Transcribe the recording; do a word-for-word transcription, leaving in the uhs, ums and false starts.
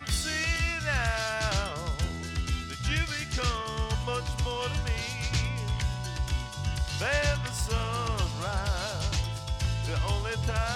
See now that you become much more to me than the sunrise, the only time